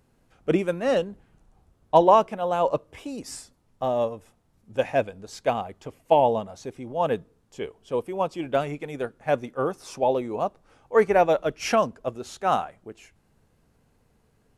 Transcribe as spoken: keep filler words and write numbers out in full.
But even then, Allah can allow a piece of the heaven, the sky, to fall on us if He wanted to. So if He wants you to die, He can either have the earth swallow you up, or He could have a, a chunk of the sky, which